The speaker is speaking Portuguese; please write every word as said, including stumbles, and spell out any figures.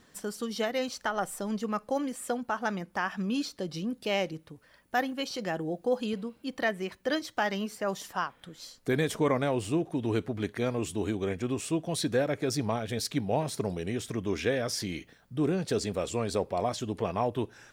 sugere a instalação de uma comissão parlamentar mista de inquérito para investigar o ocorrido e trazer transparência aos fatos. Tenente-Coronel Zuco, do Republicanos do Rio Grande do Sul, considera que as imagens que mostram o ministro do G S I durante as invasões ao Palácio do Planalto